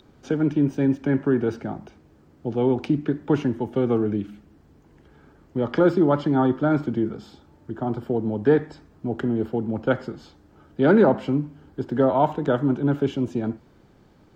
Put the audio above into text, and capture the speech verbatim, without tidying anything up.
seventeen cents temporary discount, although we'll keep pushing for further relief. We are closely watching how he plans to do this. We can't afford more debt, nor can we afford more taxes. The only option is to go after government inefficiency and